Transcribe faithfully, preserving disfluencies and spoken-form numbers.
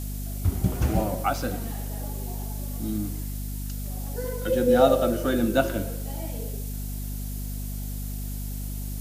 واو عسل. امم عجبني هذا قبل شوي المدخن.